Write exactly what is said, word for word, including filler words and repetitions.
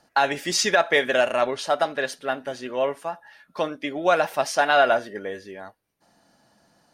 Edifici de pedra arrebossat amb tres plantes i golfa, contigu a la façana de l'església.